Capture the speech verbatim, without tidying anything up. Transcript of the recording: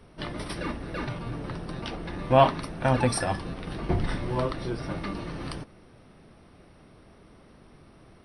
Well, I don't think so. What just happened?